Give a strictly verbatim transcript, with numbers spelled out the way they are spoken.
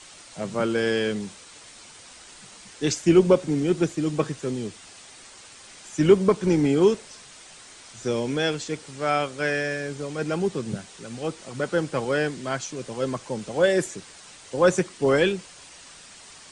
אבל יש סילוק בפנימיות וסילוק בחיצוניות. סילוק בפנימיות, זה אומר שכבר זה עומד למות עוד מעט. למרות, הרבה פעמים אתה רואה משהו, אתה רואה מקום, אתה רואה עסק. אתה רואה עסק פועל,